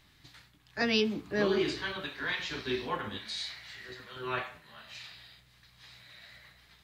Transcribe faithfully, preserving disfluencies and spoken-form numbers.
I mean... Um, Lily is kind of the Grinch of the ornaments. She doesn't really like them.